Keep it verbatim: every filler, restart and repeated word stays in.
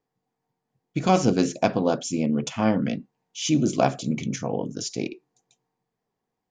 Because of his epilepsy and retirement, she was left in control of the state.